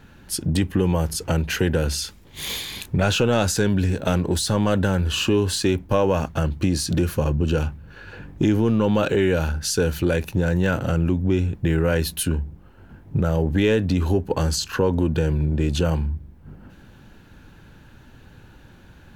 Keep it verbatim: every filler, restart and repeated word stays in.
diplomats, and traders. National Assembly and Osama Dan show say power and peace dey for Abuja. Even normal area sef like Nyanya and Lugbe dey rise too. Now where the hope and struggle them dey jam.